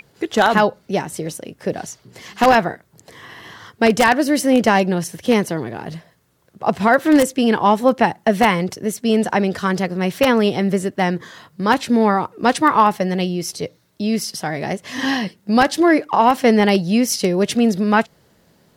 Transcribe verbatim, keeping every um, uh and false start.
Good job. How, yeah, seriously, kudos. However, my dad was recently diagnosed with cancer. Oh my God. Apart from this being an awful event, this means I'm in contact with my family and visit them much more, much more often than I used to. Used, sorry guys, much more often than I used to, which means much.